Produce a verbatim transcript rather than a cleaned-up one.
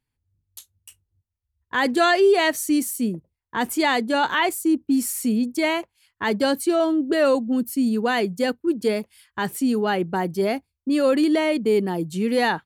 Àjọ E F C C àti àjọ I C P C jẹ́ àjọ tí ó ń gbé ogun ti ìwà ìjẹkújẹ àti ìwà ìbàjẹ́ ní orílẹ̀-èdè Nàìjíríà.